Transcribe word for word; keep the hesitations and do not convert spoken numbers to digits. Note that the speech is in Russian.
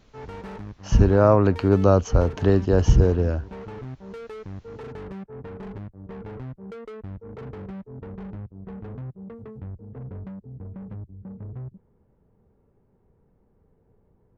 сериал ликвидация третья серия.